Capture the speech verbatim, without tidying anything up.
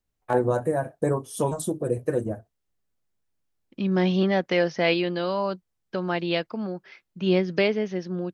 al batear, pero son superestrellas. Imagínate, o sea, y uno tomaría como diez veces, es mucho.